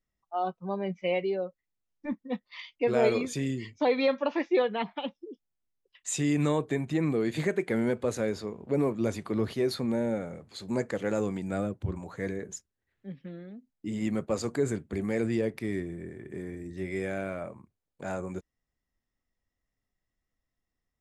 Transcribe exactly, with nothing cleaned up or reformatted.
Ah, tómame en serio, que Claro, soy, sí. soy bien profesional. Sí, no, te entiendo. Y fíjate que a mí me pasa eso. Bueno, la psicología es una, pues, una carrera dominada por mujeres. Ujú. Y me pasó que desde el primer día que eh, llegué a, a donde